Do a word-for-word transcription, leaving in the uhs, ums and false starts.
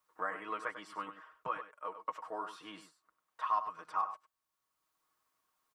right? He looks like he's swinging, but of, of course he's top of the top.